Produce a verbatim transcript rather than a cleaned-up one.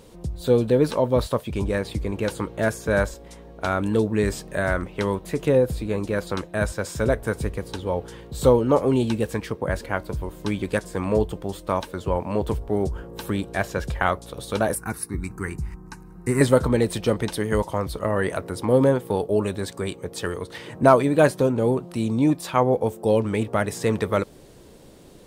So there is other stuff you can get. You can get some S S um, Noblesse um, hero tickets. You can get some S S selector tickets as well. So not only are you getting triple S character for free, you're getting multiple stuff as well, multiple free S S characters. So that is absolutely great. It is recommended to jump into Hero Consory at this moment for all of these great materials. Now, if you guys don't know, the new Tower of God made by the same developer